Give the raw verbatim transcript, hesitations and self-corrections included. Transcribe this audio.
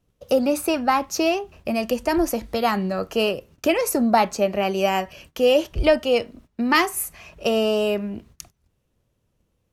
en ese bache en el que estamos esperando, que, que no es un bache en realidad, que es lo que más... Eh,